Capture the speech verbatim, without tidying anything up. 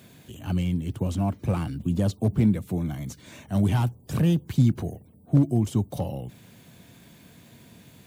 I mean, it was not planned. We just opened the phone lines, and we had three people who also called.